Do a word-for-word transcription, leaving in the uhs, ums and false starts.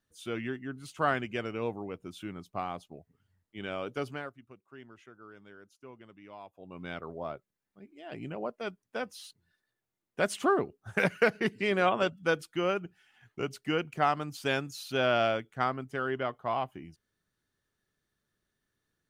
So you're you're just trying to get it over with as soon as possible. You know, it doesn't matter if you put cream or sugar in there; it's still going to be awful no matter what. Like, yeah, you know what? That that's that's true. you know that that's good. That's good common sense uh, commentary about coffee.